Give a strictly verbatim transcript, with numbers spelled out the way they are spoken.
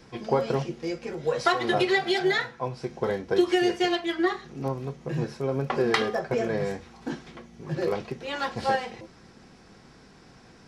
cuatro. Yo quiero hueso. Papi, ¿tú quieres la pierna? once cuarenta y siete. ¿Tú qué deseas la pierna? No, no, solamente carne blanquita. Piernas, padre.